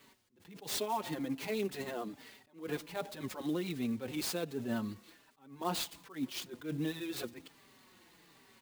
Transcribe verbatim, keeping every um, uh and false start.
The people sought him and came to him and would have kept him from leaving, but he said to them, I must preach the good news of the kingdom